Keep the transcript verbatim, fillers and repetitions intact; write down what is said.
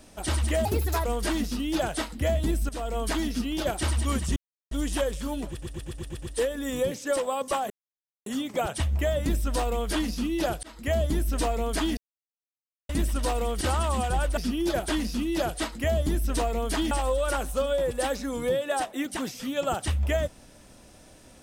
Que isso, varão, vigia. Que isso, varão, vigia. No dia do jejum, ele encheu a barriga. Que isso, varão, vigia. Que isso, varão, vigia. Que isso, varão, na hora da vigia, vigia. Que isso, varão, vigia. Na oração ele ajoelha e cochila. Que